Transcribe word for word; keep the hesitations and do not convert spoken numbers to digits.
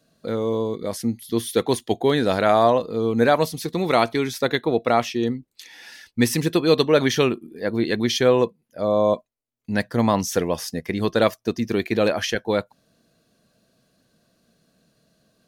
Já jsem to jako spokojně zahrál. Nedávno jsem se k tomu vrátil, že se tak jako opráším. Myslím, že to, jo, to bylo, jak vyšel, jak, jak vyšel uh, Necromancer vlastně, který ho teda do té trojky dali až jako, jako